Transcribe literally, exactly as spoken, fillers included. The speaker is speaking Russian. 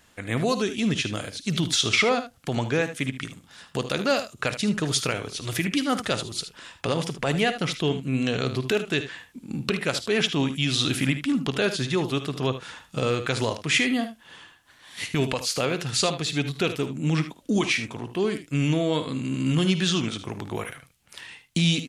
воды, и начинается. И тут США помогает Филиппинам. Вот тогда картинка выстраивается. Но Филиппины отказываются, потому что понятно, что Дутерте прекрасно понимает, что из Филиппин пытаются сделать вот этого козла отпущения. Его подставят. Сам по себе Дутерте мужик очень крутой, но, но не безумец, грубо говоря. И